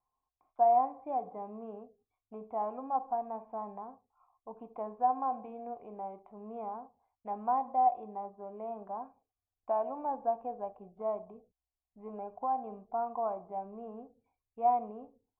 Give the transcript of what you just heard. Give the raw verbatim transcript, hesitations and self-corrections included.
Sayansi ya jamii ni taaluma pana sana ukitazama mbinu inayotumia na mada inazolenga. Taaluma zake za kijadi zimekuwa ni mpango wa jamii, yani